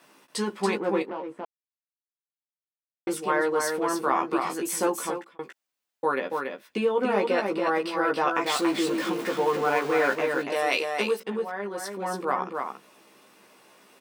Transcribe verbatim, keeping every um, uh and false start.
to the point where we use wireless form bra because it's so comfortable. The older I get, the more I care about actually being comfortable in what I wear every day. And with wireless form bra.